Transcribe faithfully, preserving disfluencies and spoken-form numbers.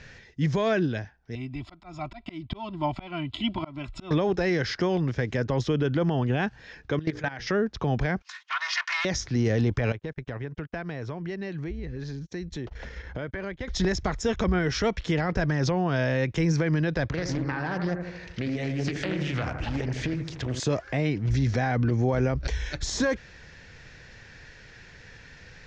ils volent. Et des fois, de temps en temps, quand ils tournent, ils vont faire un cri pour avertir l'autre. Hey, je tourne. Fait qu'attends-toi de là, mon grand. Comme les flashers, tu comprends? Ils ont des G P S, les, les perroquets, fait qu'ils reviennent tout le temps à la maison, bien élevés. Tu, un perroquet que tu laisses partir comme un chat puis qui rentre à la maison euh, quinze à vingt minutes après, c'est malade, là. Mais il y, y a des filles invivables. Il y a une fille qui trouve ça invivable, voilà. Ce